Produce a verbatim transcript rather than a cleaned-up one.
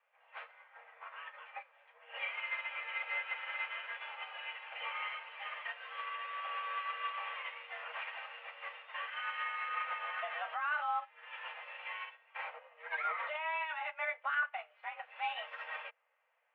Damn, I hit Mary Poppins. Make a face.